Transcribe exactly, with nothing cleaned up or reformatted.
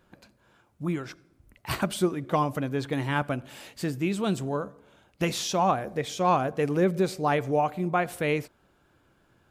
We are absolutely confident this is going to happen. It says these ones were, they saw it, they saw it, they lived this life walking by faith.